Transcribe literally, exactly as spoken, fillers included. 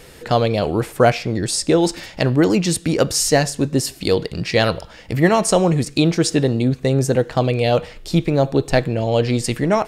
coming out, refreshing your skills, and really just be obsessed with this field in general. If you're not someone who's interested in new things that are coming out, keeping up with technologies, if you're not